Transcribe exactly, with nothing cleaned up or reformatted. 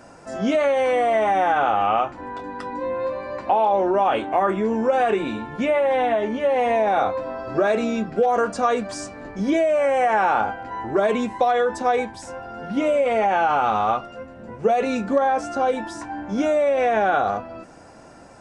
Yeah! Alright, are you ready? Yeah, yeah! Ready, water types? Yeah! Ready, fire types? Yeah! Ready, grass types? Yeah!